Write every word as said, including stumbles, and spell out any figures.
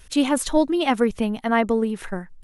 She has told me everything and I believe her.